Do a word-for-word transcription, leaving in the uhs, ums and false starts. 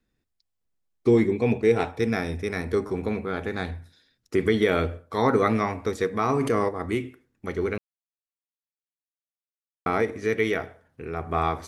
Tôi cũng có một kế hoạch thế này thế này, tôi cũng có một kế hoạch thế này. Thì bây giờ có đồ ăn ngon tôi sẽ báo cho bà biết, bà chủ đang ở Algeria, là bà